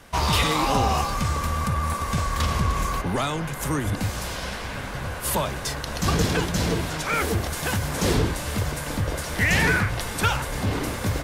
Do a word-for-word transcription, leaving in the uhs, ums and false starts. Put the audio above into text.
K O. Round three. Fight.